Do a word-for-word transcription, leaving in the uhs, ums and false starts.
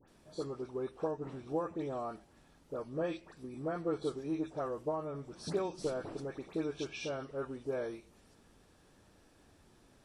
some of the great programs he's working on, they'll make the members of the Igad Tarabanim the skill set to make a Kiddush Hashem every day.